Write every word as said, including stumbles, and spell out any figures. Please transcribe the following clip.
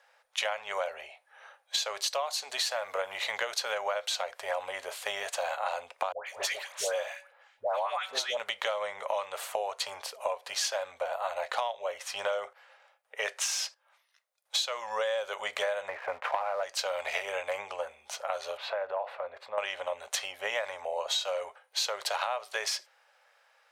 January. So it starts in December, and you can go to their website, the Almeida Theatre, and buy tickets there. Now, I'm actually going to be going on the fourteenth of December, and I can't wait. You know, it's so rare that we get anything Twilight Zone here in England. As I've said often, it's not even on the T V anymore. So, so to have this